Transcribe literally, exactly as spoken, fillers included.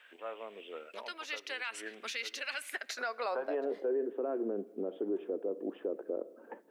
Uważam, że... No to może jeszcze raz, może jeszcze raz zacznę oglądać. Pewien, pewien fragment naszego świata, półświadka,